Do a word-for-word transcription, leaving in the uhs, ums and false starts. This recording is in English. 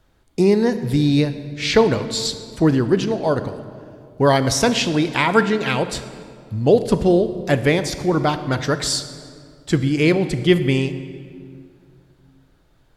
In the show notes for the original article, where I'm essentially averaging out multiple advanced quarterback metrics to be able to give me